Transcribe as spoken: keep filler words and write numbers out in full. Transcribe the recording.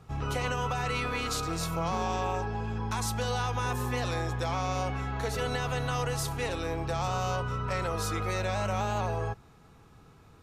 Can't nobody reach this far. I spill out my feelings, dawg, cause you'll never know this feeling, dawg. Ain't no secret at all.